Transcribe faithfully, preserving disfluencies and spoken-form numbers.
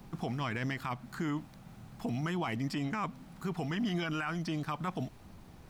ผมหน่อยได้ไหมครับคือผมไม่ไหวจริงๆครับคือผมไม่มีเงินแล้วจริงๆครับถ้าผม